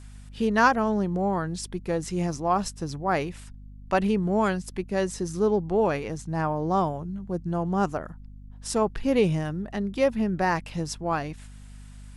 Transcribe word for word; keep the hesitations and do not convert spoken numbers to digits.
He not only mourns because he has lost his wife, but he mourns because his little boy is now alone with no mother. So pity him and give him back his wife.